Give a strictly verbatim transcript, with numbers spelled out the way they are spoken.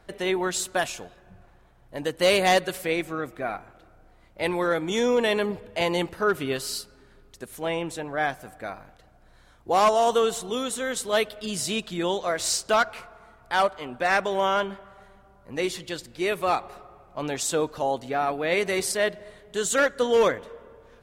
that they were special and that they had the favor of God and were immune and, and impervious to the flames and wrath of God, while all those losers like Ezekiel are stuck out in Babylon and they should just give up on their so-called Yahweh. They said, "Desert the Lord,